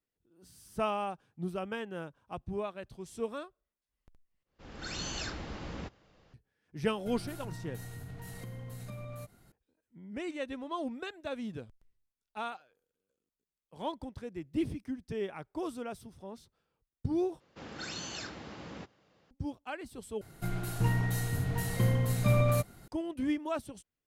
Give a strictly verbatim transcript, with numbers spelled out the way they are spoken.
ça nous amène à pouvoir être serein. J'ai un rocher dans le ciel. Mais il y a des moments où même David a rencontré des difficultés à cause de la souffrance pour, pour aller sur ce rocher. Conduis-moi sur ce